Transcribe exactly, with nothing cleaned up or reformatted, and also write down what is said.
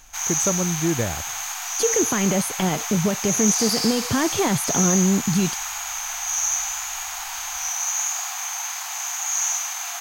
could someone do that? You can find us at What Difference Does It Make Podcast on YouTube.